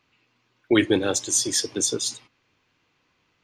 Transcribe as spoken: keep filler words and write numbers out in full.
We've been asked to cease and desist.